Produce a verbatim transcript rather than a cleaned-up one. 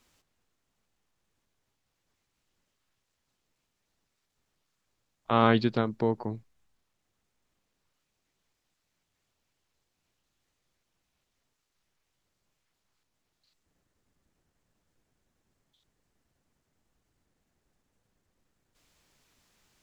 Ay, yo tampoco.